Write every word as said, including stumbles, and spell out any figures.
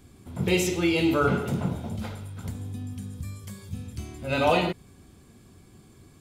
basically invert. And then all you